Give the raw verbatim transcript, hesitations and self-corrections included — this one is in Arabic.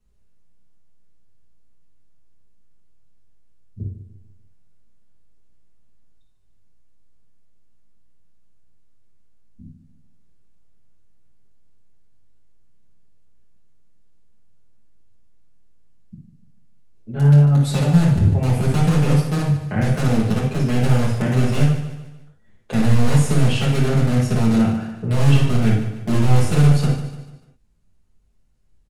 لا بصراحة، هو في الفترة دي أصلا عارف لو تركز بعيد عن إسماعيل ياسين كان هيمثل الشاب اللي هو بيمثل ولا لأ، إن هو شكله حلو والممثلة نفسها.